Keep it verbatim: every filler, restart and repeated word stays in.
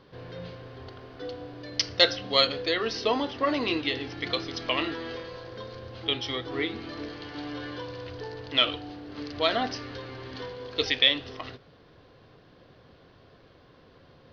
That's why there is so much running in here. It's because it's fun. Don't you agree? No. Why not? Because it ain't fun.